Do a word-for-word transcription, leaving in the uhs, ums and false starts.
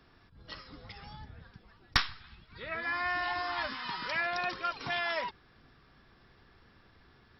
Vienen! ¡Vienen, Coppe!